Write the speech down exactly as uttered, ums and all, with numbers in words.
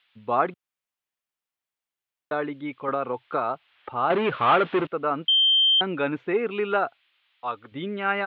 ಬಾಡ್ಗಿ ಕೊಡ ರೊಕ್ಕ ಭಾರಿ ಹಾಳತಿರ್ತದ ಅಂತ ನಂಗನಸೇ ಇರ್ಲಿಲ್ಲ. ಅಗ್ದಿ ನ್ಯಾಯ.